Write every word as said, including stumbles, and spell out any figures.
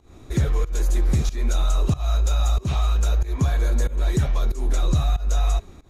Причина, Лада, Лада, ты моя верная подруга, Лада.